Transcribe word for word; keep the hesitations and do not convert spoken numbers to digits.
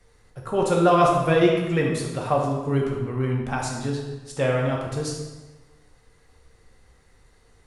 I caught a last vague glimpse of the huddled group of marooned passengers staring up at us.